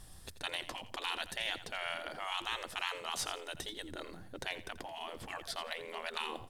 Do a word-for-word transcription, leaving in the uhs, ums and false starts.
Den i popularitet, hur, hur har den förändrats under tiden? Jag tänkte på folk som ringer och vill ha